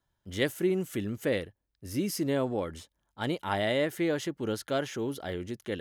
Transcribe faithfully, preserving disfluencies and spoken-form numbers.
Jaffrin Filmfare, Zee cine awards, आनी IIFA अशे पुरस्कार शोव्ज आयोजीत केल्यात.